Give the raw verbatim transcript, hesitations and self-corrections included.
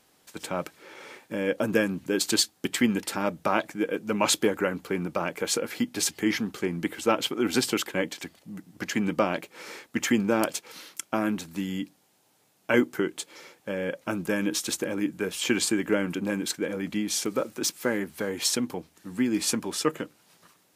the tab. Uh, and then it's just between the tab back, there must be a ground plane in the back, a sort of heat dissipation plane, because that's what the resistor is connected to, between the back, between that and the output, uh, and then it's just the L E D, the, should I say the ground, and then it's the L E Ds. So that, that's very, very simple, really simple circuit.